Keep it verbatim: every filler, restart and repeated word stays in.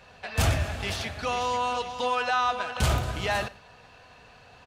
تشكو الظلام يا